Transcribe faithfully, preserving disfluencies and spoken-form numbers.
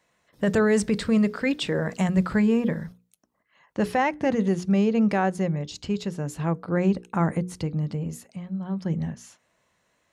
that there is between the creature and the Creator. The fact that it is made in God's image teaches us how great are its dignities and loveliness.